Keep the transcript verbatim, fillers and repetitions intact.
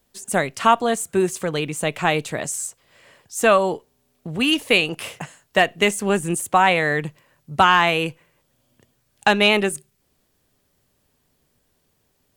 sorry, top list booths for lady psychiatrists. So we think that this was inspired by Amanda's